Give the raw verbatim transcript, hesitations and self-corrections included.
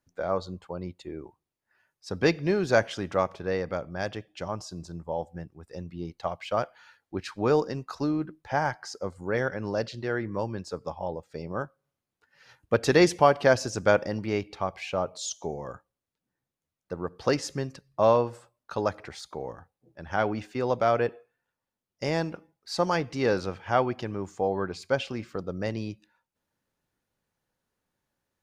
two thousand twenty-two. Some big news actually dropped today about Magic Johnson's involvement with N B A Top Shot, which will include packs of rare and legendary moments of the Hall of Famer. But today's podcast is about N B A Top Shot Score, the replacement of Collector Score, and how we feel about it, and some ideas of how we can move forward, especially for the many